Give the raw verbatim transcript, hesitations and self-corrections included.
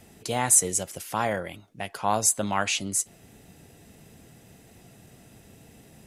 gases of the firing that caused the Martians